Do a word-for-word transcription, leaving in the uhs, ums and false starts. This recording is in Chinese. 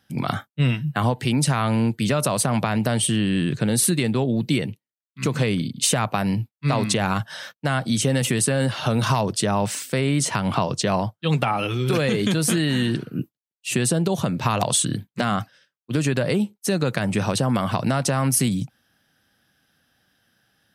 嘛，嗯，然后平常比较早上班，但是可能四点多五点就可以下班到家。嗯、那以前的学生很好教，非常好教，用打的是不是？对，就是学生都很怕老师。那我就觉得，哎，这个感觉好像蛮好。那加上自己